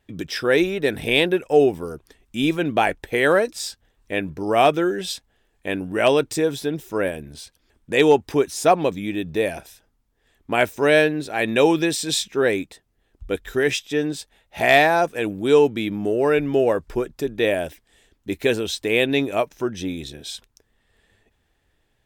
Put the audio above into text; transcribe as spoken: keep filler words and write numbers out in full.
betrayed and handed over even by parents and brothers and relatives and friends. They will put some of you to death. My friends, I know this is straight, but Christians have and will be more and more put to death because of standing up for Jesus.